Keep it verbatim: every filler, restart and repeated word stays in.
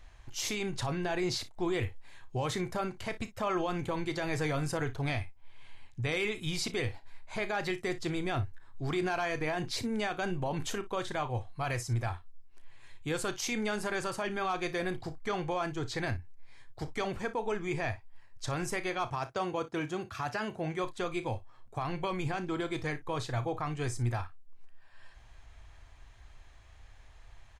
취임 전날인 십구 일 워싱턴 캐피털 원 경기장에서 연설을 통해 내일 이십 일 해가 질 때쯤이면 우리나라에 대한 침략은 멈출 것이라고 말했습니다. 이어서 취임 연설에서 설명하게 되는 국경 보안 조치는 국경 회복을 위해 전 세계가 봤던 것들 중 가장 공격적이고 광범위한 노력이 될 것이라고 강조했습니다.